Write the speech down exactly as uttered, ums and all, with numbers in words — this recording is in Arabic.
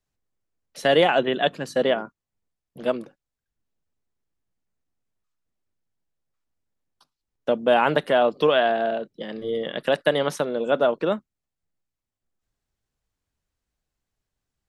سريعة دي، الأكلة سريعة جامدة. طب عندك آه، طرق آه، يعني أكلات تانية مثلا للغداء أو كده؟